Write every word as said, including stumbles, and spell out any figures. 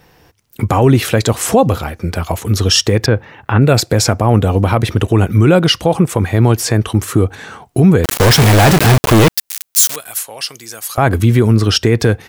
baulich vielleicht auch vorbereiten darauf, unsere Städte anders besser bauen. Darüber habe ich mit Roland Müller gesprochen vom Helmholtz-Zentrum für Umweltforschung. Er leitet ein Projekt zur Erforschung dieser Frage, wie wir unsere Städte